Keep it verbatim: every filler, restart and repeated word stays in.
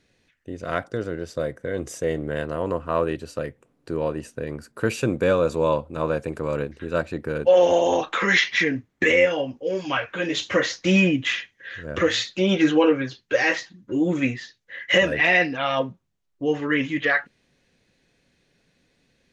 These actors are just like they're insane, man. I don't know how they just like do all these things. Christian Bale as well, now that I think about it. He's actually good. Oh, Christian Bale. Oh my goodness, Prestige. Yeah. Prestige is one of his best movies. Him Like and uh Wolverine, Hugh Jackman.